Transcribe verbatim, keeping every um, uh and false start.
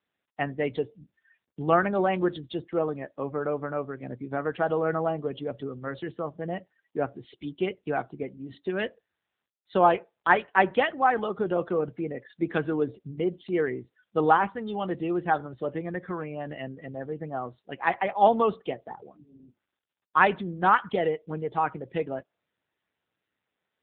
And they just, learning a language is just drilling it over and over and over again. If you've ever tried to learn a language, you have to immerse yourself in it. You have to speak it. You have to get used to it. So I, I, I get why Loco Doco and Phoenix, because it was mid-series. The last thing you want to do is have them slipping into Korean and, and everything else. Like, I, I almost get that one. I do not get it when you're talking to Piglet.